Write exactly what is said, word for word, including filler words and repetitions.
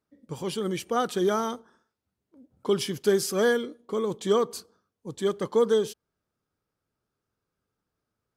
בחושן המשפט שהיה כל שבטי ישראל, כל האותיות, אותיות הקודש.